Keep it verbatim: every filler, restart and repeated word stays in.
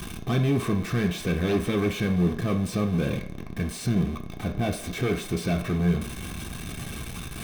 I knew from Trench that Harry Feversham would come some day, and soon. I passed the church this afternoon.